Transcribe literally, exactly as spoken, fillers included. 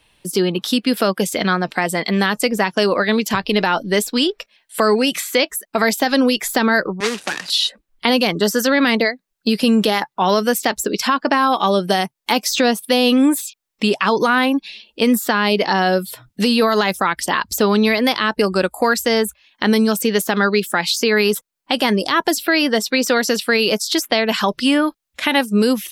is doing to keep you focused and on the present. And that's exactly what we're going to be talking about this week for week six of our seven-week summer refresh. And again, just as a reminder, you can get all of the steps that we talk about, all of the extra things, the outline inside of the Your Life Rocks app. So when you're in the app, you'll go to courses and then you'll see the summer refresh series. Again, the app is free. This resource is free. It's just there to help you kind of move